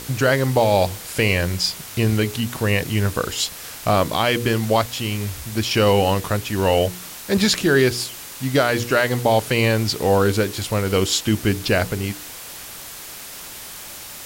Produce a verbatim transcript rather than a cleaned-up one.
Dragon Ball fans in the Geek Rant universe. Um, I've been watching the show on Crunchyroll and just curious, you guys Dragon Ball fans, or is that just one of those stupid Japanese